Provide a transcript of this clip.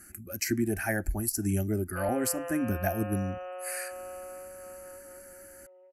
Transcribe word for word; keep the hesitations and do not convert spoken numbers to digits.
attributed higher points to the younger the girl or something, but that would have been...